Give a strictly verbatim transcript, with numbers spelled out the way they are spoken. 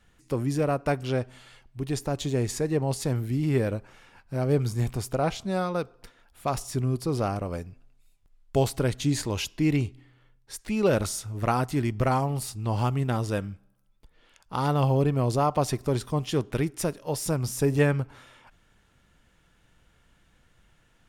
To vyzerá tak, že bude stačiť aj sedem osem výhier. Ja viem, znie to strašne, ale fascinujúco zároveň. Postreh číslo štyri. Steelers vrátili Browns nohami na zem. Áno, hovoríme o zápase, ktorý skončil tridsaťosem sedem.